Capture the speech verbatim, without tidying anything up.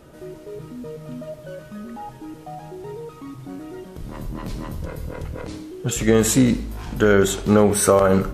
As you can see, there's no sign